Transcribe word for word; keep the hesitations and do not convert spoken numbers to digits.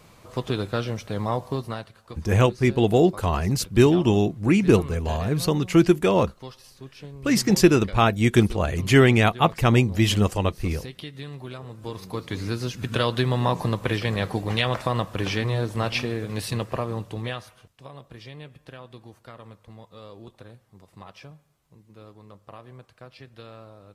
to help people of all kinds build or rebuild their lives on the truth of God. Please consider the part you can play during our upcoming Visionathon appeal. Това напрежение би трябвало да го вкараме утре в матча, да го направим така, че да